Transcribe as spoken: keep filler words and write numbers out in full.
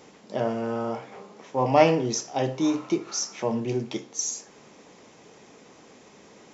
uh for mine is I T tips from Bill-Gates